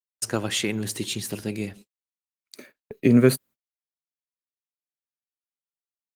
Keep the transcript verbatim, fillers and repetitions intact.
dneska vaše investiční strategie? Invest